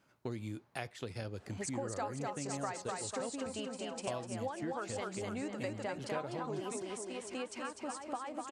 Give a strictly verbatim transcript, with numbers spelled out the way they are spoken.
where you actually have a computer or anything else that will One person knew the victim. Police. The attack was five